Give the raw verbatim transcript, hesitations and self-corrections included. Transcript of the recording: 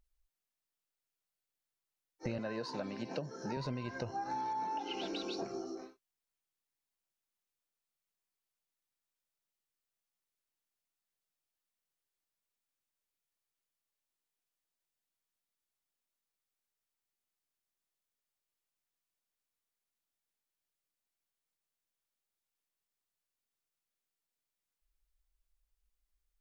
Digan adiós al amiguito. Adiós, amiguito.